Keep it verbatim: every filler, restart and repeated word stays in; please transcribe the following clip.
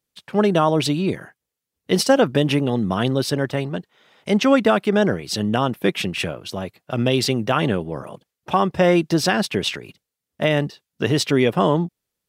It's twenty dollars a year. Instead of binging on mindless entertainment, enjoy documentaries and nonfiction shows like Amazing Dino World, Pompeii Disaster Street, and The History of Home